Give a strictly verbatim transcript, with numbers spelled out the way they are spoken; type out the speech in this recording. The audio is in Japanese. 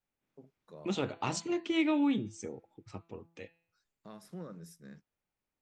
そっか。むしろなんかアジア系が多いんですよ、札幌って。あ、そうなんですね。